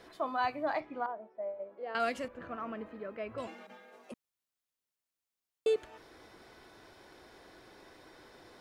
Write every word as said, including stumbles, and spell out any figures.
van maken. Het is wel echt hilarisch zijn. Ja, maar ik zet het gewoon allemaal in de video. Oké, okay, kom.